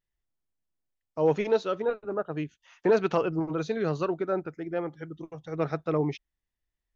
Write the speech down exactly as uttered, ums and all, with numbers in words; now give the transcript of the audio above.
هو في ناس في ناس دمها خفيف، في ناس بته... المدرسين اللي بيهزروا كده انت تلاقيك دايما تحب تروح تحضر حتى لو مش